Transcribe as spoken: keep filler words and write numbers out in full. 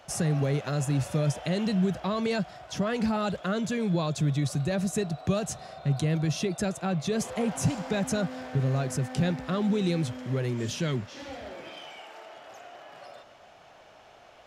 Same way as the first ended, with Armia trying hard and doing well to reduce the deficit, but again Besiktas are just a tick better, with the likes of Kemp and Williams running the show.